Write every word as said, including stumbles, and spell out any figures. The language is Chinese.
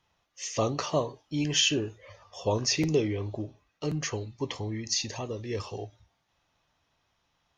樊伉因是皇亲的缘故，恩宠不同于其他的列侯。